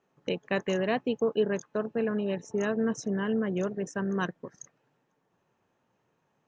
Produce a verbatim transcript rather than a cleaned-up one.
Catedrático y rector de la Universidad Nacional Mayor de San Marcos.